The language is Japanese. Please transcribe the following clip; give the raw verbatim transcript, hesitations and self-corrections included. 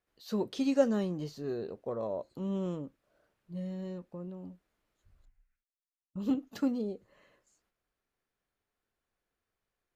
そう、キリがないんです。だから、うん。ねえ、この、本当に、